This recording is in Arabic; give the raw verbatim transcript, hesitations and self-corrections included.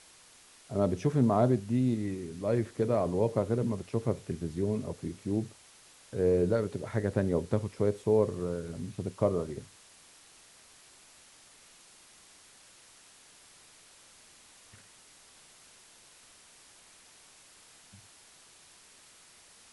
انا بتشوف المعابد دي لايف كده على الواقع غير ما بتشوفها في التلفزيون او في يوتيوب. آه لا، بتبقى حاجة تانية وبتاخد شوية صور آه مش هتتكرر يعني.